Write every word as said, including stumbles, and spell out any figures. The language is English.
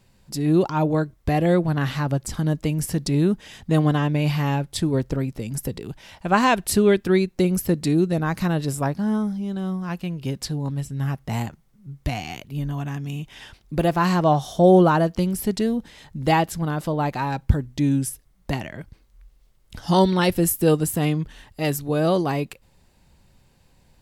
do. I work better when I have a ton of things to do than when I may have two or three things to do. If I have two or three things to do, then I kind of just like, oh, you know, I can get to them. It's not that bad. You know what I mean? But if I have a whole lot of things to do, that's when I feel like I produce better. Home life is still the same as well. Like,